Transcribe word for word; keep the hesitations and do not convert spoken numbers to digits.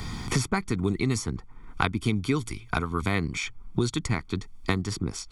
Suspected when innocent, I became guilty out of revenge, was detected and dismissed.